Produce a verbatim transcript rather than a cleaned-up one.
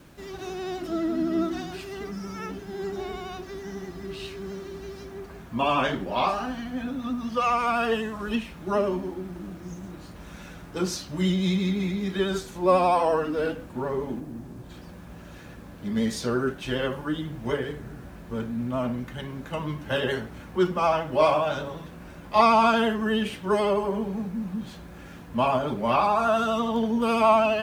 My wise Irish rose, the sweetest flower that grows. You may search everywhere, but none can compare with my wild Irish rose. My wild Irish